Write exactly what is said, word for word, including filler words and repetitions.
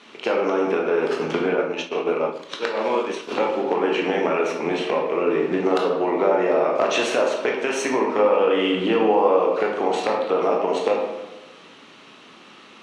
chiar înainte de întâlnirea ministrului de la Bruxelles, am discutat cu colegii mei, mai ales cu ministrul apărării din Bulgaria, aceste aspecte. Sigur că eu cred că un stat NATO, un stat